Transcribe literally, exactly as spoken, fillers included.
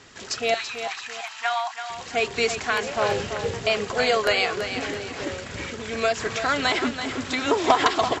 Tell you cannot take this kind home and grill them. You must return them to the wild.